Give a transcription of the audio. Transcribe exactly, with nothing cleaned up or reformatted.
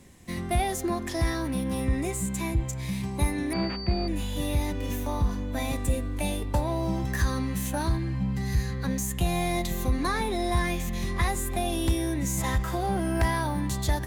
There's more clowning in this tent than there's been here before. Where did they all come from? I'm scared for my life as they unicycle around, juggling